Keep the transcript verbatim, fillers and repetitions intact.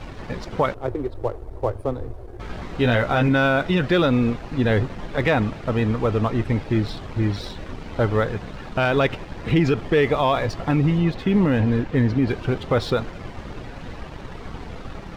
It's quite. I think it's quite quite funny. You know, and uh, you know, Dylan. You know, again, I mean, whether or not you think he's he's overrated, uh, like he's a big artist, and he used humour in his, in his music to express certain